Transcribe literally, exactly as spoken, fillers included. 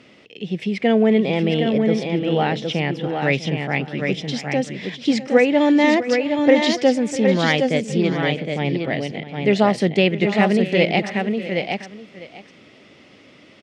If he's going to win an Emmy, this will be the last chance with Grace and Frankie, which just does. He's great on that, but it just doesn't seem right that he didn't make it playing the president. There's also David Duchovny for the ex.